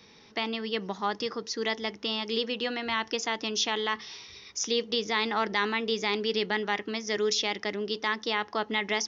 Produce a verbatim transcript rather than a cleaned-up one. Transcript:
पहने हुए बहुत ही खूबसूरत लगते हैं। अगली वीडियो में मैं आपके साथ इंशाल्लाह स्लीव डिज़ाइन और दामन डिज़ाइन भी रिबन वर्क में ज़रूर शेयर करूंगी, ताकि आपको अपना ड्रेस